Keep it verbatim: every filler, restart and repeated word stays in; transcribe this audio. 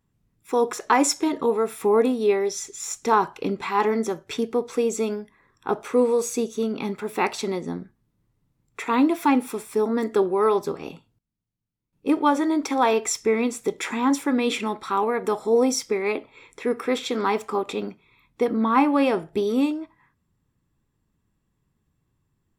Folks, I spent over forty years stuck in patterns of people-pleasing, approval-seeking, and perfectionism, trying to find fulfillment the world's way. It wasn't until I experienced the transformational power of the Holy Spirit through Christian life coaching that my way of being